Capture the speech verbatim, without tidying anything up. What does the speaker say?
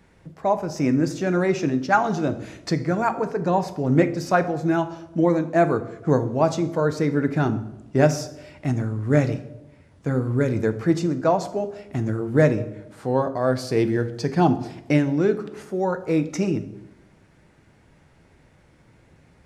prophecy in this generation and challenge them to go out with the gospel and make disciples now more than ever who are watching for our Savior to come. Yes, and they're ready. They're ready. They're preaching the gospel and they're ready for our Savior to come. In Luke four eighteen,